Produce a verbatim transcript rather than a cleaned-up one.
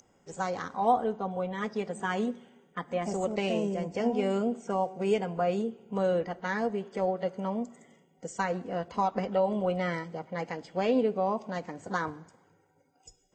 sai à ó rồi còn mùi ná chia ta sai à tè số tè chẳng chẳng dưỡng sột vía đầm bấy mờ thật tá vì châu được nóng ta sai thọt bẹ đốn mùi nà dập này càng chuối rồi có này càng đầm